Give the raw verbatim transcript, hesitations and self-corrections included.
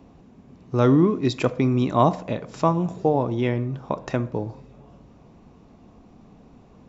Larue IS dropping Me off At Fang Huo Yuan Temple